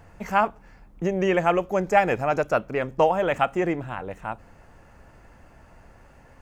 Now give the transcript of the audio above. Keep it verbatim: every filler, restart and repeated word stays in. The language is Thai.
ครับยินดีเลยครับรบกวนแจ้งหน่อยทางเราจะจัดเตรียมโต๊ะให้เลยครับที่ริมหาดเลยครับ